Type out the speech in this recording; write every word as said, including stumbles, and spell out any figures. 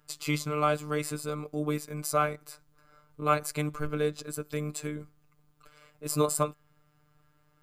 Institutionalized racism always in sight. Light skin privilege is a thing too. It's not something